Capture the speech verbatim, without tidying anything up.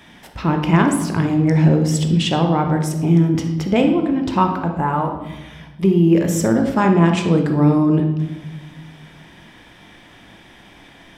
podcast. I am your host, Michelle Roberts, and today we're going to talk about the certified naturally grown